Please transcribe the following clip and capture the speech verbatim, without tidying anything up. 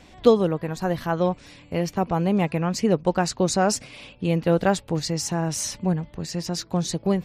todo lo que nos ha dejado esta pandemia, que no han sido pocas cosas, y entre otras pues esas, bueno, pues esas consecuencias